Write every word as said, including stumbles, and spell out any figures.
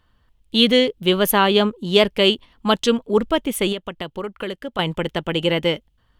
இது விவசாயம், இயற்கை மற்றும் உற்பத்தி செய்யப்பட்ட பொருட்களுக்கு பயன்படுத்தப்படுகிறது.